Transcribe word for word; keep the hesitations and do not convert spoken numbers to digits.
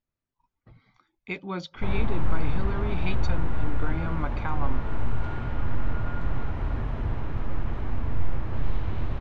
It was created by Hilary Hayton and Graham McCallum.